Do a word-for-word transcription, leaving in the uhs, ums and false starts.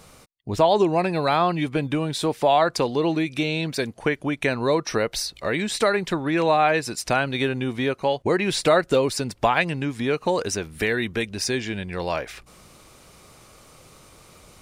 With all the running around you've been doing so far to Little League games and quick weekend road trips, are you starting to realize it's time to get a new vehicle? Where do you start, though, since buying a new vehicle is a very big decision in your life?